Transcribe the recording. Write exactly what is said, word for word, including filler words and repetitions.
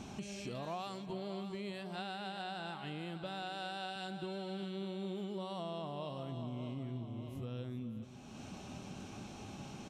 يشرب بها عباد الله يفجر